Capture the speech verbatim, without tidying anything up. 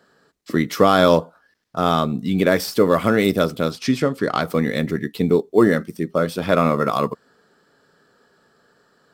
free trial. Um, you can get access to over one hundred eighty thousand titles to choose from for your iPhone, your Android, your Kindle, or your M P three player. So head on over to Audible.